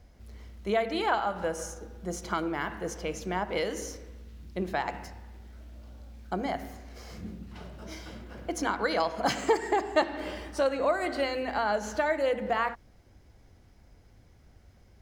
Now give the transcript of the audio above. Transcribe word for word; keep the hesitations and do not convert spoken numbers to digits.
The idea of this, this tongue map, this taste map, is, in fact, a myth. It's not real. So the origin uh, started back